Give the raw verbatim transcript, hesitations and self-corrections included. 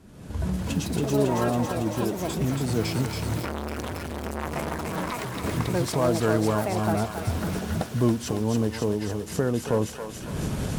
Just wiggle it around till you get it in position. It doesn't slide very well on that boot, so we want to make sure that we have it fairly close